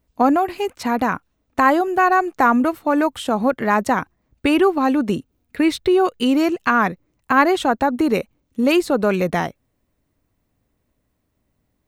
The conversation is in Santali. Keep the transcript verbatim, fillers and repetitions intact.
ᱚᱱᱚᱬᱦᱮ ᱪᱷᱟᱰᱟ, ᱛᱟᱭᱚᱢ ᱫᱟᱨᱟᱢ ᱛᱟᱢᱨᱯᱷᱚᱞᱚᱠ ᱥᱚᱦᱚᱫ ᱨᱟᱡᱟ ᱯᱮᱨᱩᱵᱷᱟᱞᱩᱫᱤ ᱠᱷᱨᱤᱥᱴᱤᱭᱚ ᱤᱨᱟᱹᱞ ᱟᱨ ᱟᱨᱮ ᱥᱚᱛᱟᱵᱫᱤ ᱨᱮ ᱞᱟᱹᱭ ᱥᱚᱫᱚᱨ ᱞᱮᱫᱟᱭ ᱾